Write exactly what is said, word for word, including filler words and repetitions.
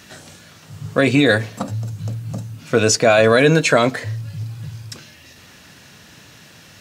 right here for this guy, right in the trunk.